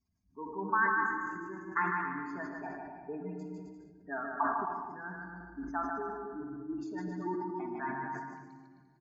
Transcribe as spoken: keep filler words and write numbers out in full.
Glaucoma is a eye condition that damage the optic nerve, resulting in vision loss and blindness.